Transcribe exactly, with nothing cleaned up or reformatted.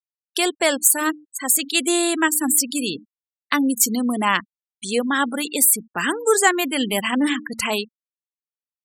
केलपेल्प्सआ सासे गेदेमा सानस्रिगिरि। आं मिथिनो मोना बियो माबोरै एसेबां बुरजा मेडेल देरहानो हाखोथाय।